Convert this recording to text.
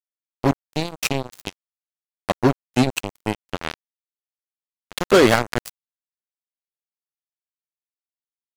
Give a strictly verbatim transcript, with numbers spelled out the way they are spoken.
buď tým, čím si, a buď tým, čím si. Toto je Janka